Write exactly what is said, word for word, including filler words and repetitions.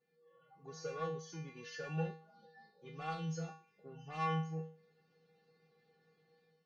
gusaba gusubirishamo imanza ku mpamvu